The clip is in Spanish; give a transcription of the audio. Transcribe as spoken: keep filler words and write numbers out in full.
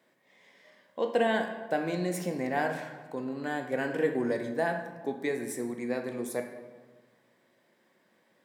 Otra también es generar con una gran regularidad copias de seguridad de los archivos